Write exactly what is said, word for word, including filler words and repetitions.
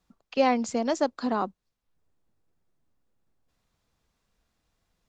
के एंड से है ना सब खराब।